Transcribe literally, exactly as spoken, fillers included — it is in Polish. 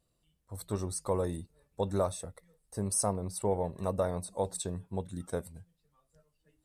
powtórzył z kolei Podlasiak, tym samym słowom nadając odcień modlitewny.